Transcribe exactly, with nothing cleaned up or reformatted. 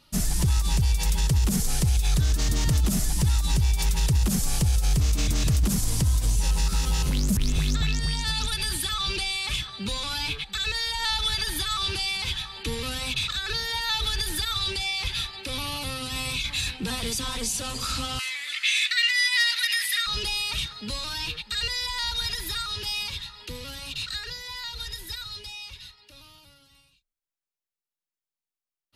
But his heart is so cold. I'm in love with a zombie, boy. I'm in love with a zombie, boy. I'm in love with a zombie, boy.